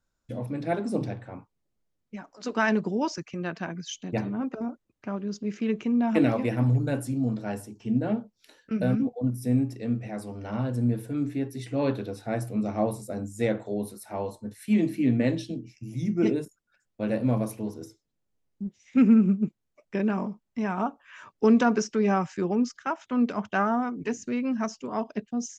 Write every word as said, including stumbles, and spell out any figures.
auf mentale Gesundheit kam. Ja, und sogar eine große Kindertagesstätte, ja. ne? Claudius, wie viele Kinder genau, habt ihr? Wir haben hundertsiebenunddreißig Kinder mhm. ähm, und sind im Personal sind wir fünfundvierzig Leute. Das heißt, unser Haus ist ein sehr großes Haus mit vielen, vielen Menschen. Ich liebe ja. es, weil da immer was los ist. Genau, ja. Und da bist du ja Führungskraft und auch da, deswegen hast du auch etwas